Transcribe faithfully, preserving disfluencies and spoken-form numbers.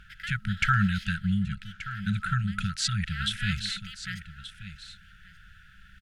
Shepard turned at that moment, and the colonel caught sight of his face.